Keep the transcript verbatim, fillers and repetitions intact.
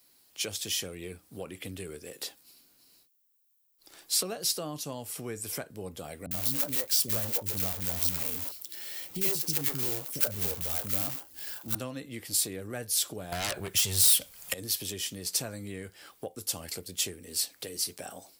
just to show you what you can do with it. So let's start off with the fretboard diagram and let me explain what the diagrams mean. Here's a typical fretboard diagram, and on it you can see a red square which is in this position is telling you what the title of the tune is, Daisy Bell.